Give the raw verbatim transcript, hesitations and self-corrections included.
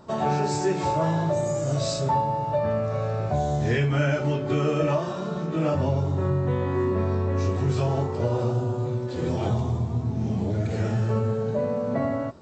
s'efface et même au-delà de la mort, je vous emporte dans mon cœur.